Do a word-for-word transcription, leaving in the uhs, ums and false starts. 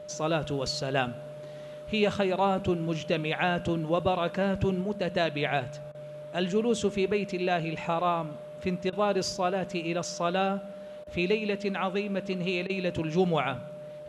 الصلاة والسلام هي خيرات مجتمعات وبركات متتابعات. الجلوس في بيت الله الحرام في انتظار الصلاة إلى الصلاة في ليلة عظيمة هي ليلة الجمعة،